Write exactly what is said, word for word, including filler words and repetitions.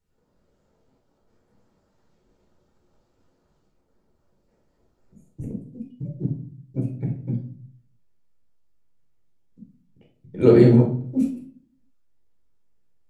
Lo mismo.